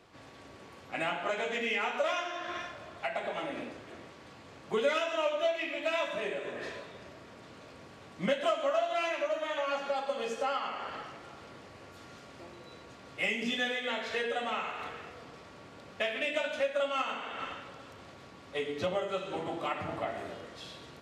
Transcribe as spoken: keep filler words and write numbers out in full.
અને આ પ્રગતિની યાત્રા અટકવાની નથી. ગુજરાતનો ઔદ્યોગિક વિકાસ થઈ રહ્યો છે. મિત્રો, વડોદરા અને વડોદરાનો આસપાસનો વિસ્તાર એન્જિનિયરિંગના ક્ષેત્રમાં, ટેકનિકલ ક્ષેત્રમાં એક જબરદસ્ત મોટું કાઠું કાઢી રહ્યું છે.